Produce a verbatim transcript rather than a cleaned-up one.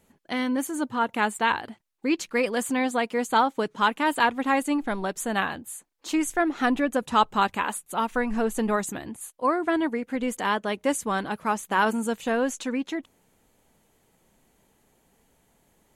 And this is a podcast ad. Reach great listeners like yourself with podcast advertising from Libsyn Ads. Choose from hundreds of top podcasts offering host endorsements, or run a reproduced ad like this one across thousands of shows to reach your